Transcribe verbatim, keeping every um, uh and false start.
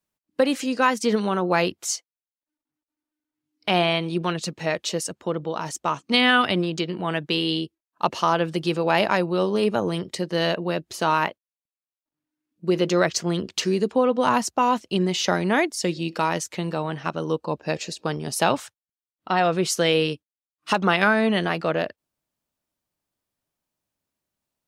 But if you guys didn't want to wait and you wanted to purchase a portable ice bath now and you didn't want to be a part of the giveaway, I will leave a link to the website with a direct link to the portable ice bath in the show notes so you guys can go and have a look or purchase one yourself. I obviously have my own and I got it